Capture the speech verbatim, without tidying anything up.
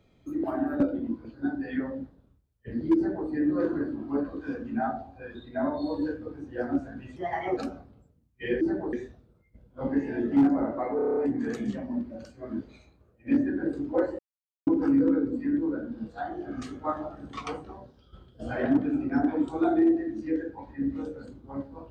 último año de la administración anterior, el quince por ciento del presupuesto se destinaba, se destinaba a un concepto que se llama servicio a ayuda, que es lo que se destina para pago de intereses y amortizaciones. En este presupuesto hemos venido reduciendo durante los años, en este cuarto presupuesto estaríamos destinando solamente el siete por ciento del presupuesto